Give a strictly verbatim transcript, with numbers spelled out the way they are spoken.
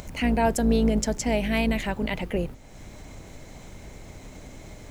ทางเราจะมีเงินชดเชยให้นะคะคุณอัธกฤษ